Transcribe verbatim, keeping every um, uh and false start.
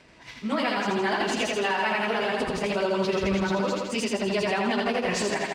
No era más nominada, pero sí que ha sido la ganadora de la noche porque se ha llevado muchos de los premios más gordos. Seis estatuillas para una batalla tras otra.